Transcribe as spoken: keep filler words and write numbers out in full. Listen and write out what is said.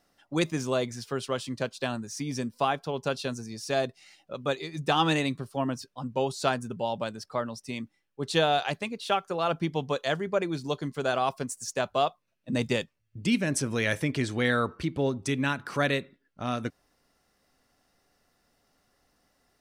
with his legs, his first rushing touchdown of the season, five total touchdowns, as you said, but it was dominating performance on both sides of the ball by this Cardinals team, which uh, I think it shocked a lot of people, but everybody was looking for that offense to step up, and they did. Defensively, I think, is where people did not credit uh, the